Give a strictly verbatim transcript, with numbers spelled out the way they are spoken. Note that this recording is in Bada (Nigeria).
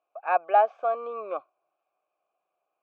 ablasan ninyo.